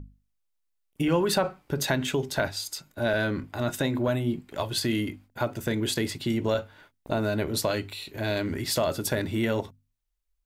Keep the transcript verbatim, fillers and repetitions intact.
he always had potential test, um, and I think when he obviously had the thing with Stacy Keibler, and then it was like um, he started to turn heel,